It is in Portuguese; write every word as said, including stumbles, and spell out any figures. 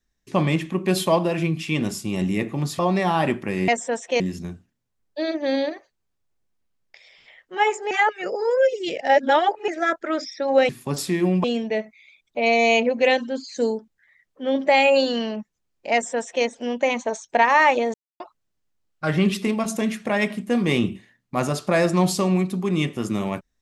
Principalmente pro pessoal da Argentina, assim, ali é como se fosse balneário para Essas que. eles, né? Uhum. Mas, meu, ui, ah, não quis lá pro sul Se fosse um ainda, é, Rio Grande do Sul. Não tem essas que, não tem essas praias. A gente tem bastante praia aqui também, mas as praias não são muito bonitas, não.